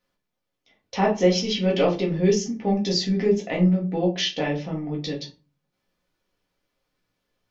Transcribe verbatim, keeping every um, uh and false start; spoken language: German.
Tatsächlich wird auf dem höchsten Punkt des Hügels ein Burgstall vermutet.